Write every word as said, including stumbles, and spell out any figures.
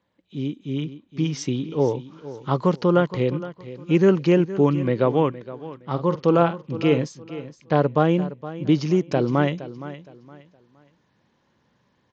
E E P C ᱳ আগরতলা ᱴᱷᱮᱱ ᱤᱨᱟᱹᱞ ᱜᱮᱞ ᱯᱩᱱ ᱢᱮᱜᱟᱣᱟᱴ আগরতলা ᱜᱮᱥ ᱴᱟᱨᱵᱟᱭᱤᱱ ᱵᱤᱡᱽᱞᱤ ᱛᱟᱞᱢᱟᱭ